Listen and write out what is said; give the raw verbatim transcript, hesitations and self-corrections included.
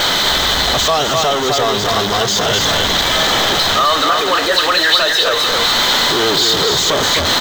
I thought, I thought it was on, on my side. Um, you might want to guess what in your side too. It was, fuck.